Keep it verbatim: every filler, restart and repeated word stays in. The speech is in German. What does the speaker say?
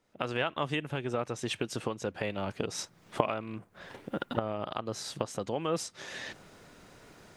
Also wir hatten auf jeden Fall gesagt, dass die Spitze für uns der Pain Arc ist. Vor allem äh, alles, was da drum ist.